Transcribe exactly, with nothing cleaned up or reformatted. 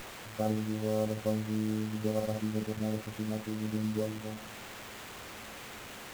Bardzo, bardzo, bardzo, bardzo, bardzo, bardzo, bardzo, bardzo, bardzo,